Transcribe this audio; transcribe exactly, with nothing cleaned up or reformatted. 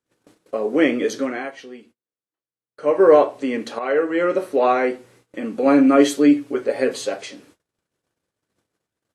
uh, wing is going to actually cover up the entire rear of the fly and blend nicely with the head section.